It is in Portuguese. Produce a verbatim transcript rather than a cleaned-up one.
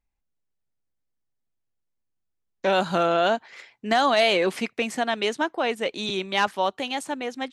Aham. Não, é, eu fico pensando a mesma coisa. E minha avó tem essa mesma